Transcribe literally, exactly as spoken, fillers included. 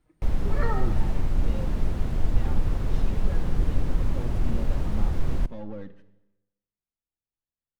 Forward.